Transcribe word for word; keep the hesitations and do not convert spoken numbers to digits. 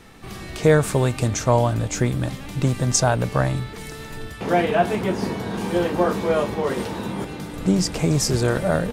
carefully controlling the treatment deep inside the brain. Great, I think it's really worked well for you. These cases are, are